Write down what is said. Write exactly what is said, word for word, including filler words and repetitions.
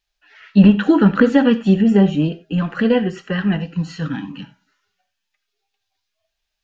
Il y trouve un préservatif usagé et en prélève le sperme avec une seringue.